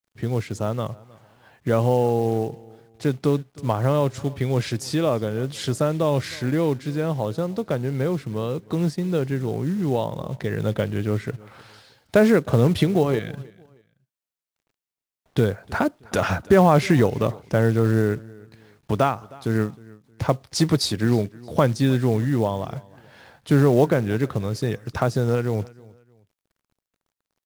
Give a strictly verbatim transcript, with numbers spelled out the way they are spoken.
苹果十三呢，然后这都马上要出苹果十七了，感觉十三到十六之间好像都感觉没有什么更新的这种欲望了，给人的感觉就是，但是可能苹果也对它的变化是有的，但是就是不大，就是它激不起这种换机的这种欲望来。就是我感觉这可能性也是他现在这种